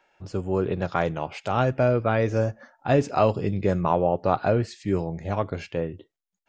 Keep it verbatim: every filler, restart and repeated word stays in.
sowohl in reiner Stahlbauweise als auch in gemauerter Ausführung hergestellt.